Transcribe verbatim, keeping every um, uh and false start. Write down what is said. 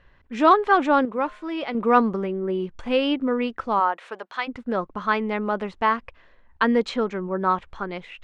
Jean Valjean gruffly and grumblingly paid Marie Claude for the pint of milk behind their mother's back, and the children were not punished.